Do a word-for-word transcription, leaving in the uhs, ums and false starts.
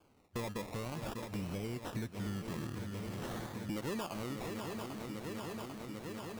Der beherrscht die Welt mit Lügen. Die Römer eins, die Römer eins, die Römer eins, die Römer eins.